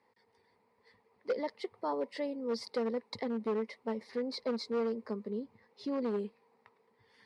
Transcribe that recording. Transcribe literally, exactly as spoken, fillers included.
The electric powertrain was developed and built by French engineering company Heuliez.